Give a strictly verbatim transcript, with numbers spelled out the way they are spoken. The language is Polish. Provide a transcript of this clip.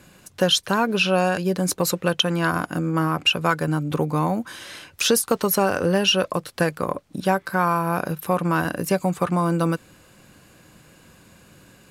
też tak, że jeden sposób leczenia ma przewagę nad drugą. Wszystko to zależy od tego, jaka forma, z jaką formą endometriozy